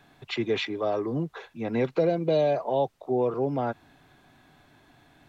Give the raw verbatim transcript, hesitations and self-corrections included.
egységesé válunk ilyen értelemben, akkor Román